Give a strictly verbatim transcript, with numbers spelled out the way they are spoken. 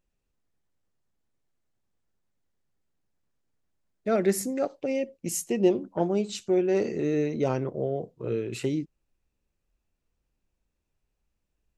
Ya resim yapmayı hep istedim ama hiç böyle e, yani o e, şeyi